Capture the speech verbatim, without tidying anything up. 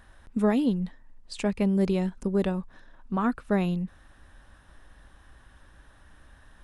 Vrain, struck in Lydia, the widow. Mark Vrain.